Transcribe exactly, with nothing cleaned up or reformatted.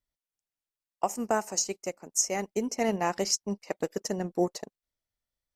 Offenbar verschickt der Konzern interne Nachrichten per berittenem Boten.